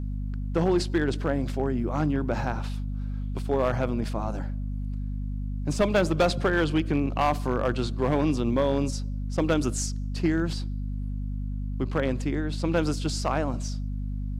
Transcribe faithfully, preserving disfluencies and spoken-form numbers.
The Holy Spirit is praying for you on your behalf before our Heavenly Father. And sometimes the best prayers we can offer are just groans and moans. Sometimes it's tears. We pray in tears. Sometimes it's just silence.